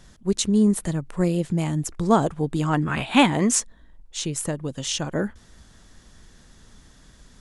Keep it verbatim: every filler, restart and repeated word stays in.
which means that a brave man's blood will be on my hands," she said with a shudder.